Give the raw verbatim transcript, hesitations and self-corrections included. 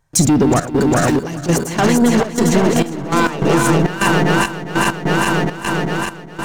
to do the work. The work. Like just telling them what to do and why is not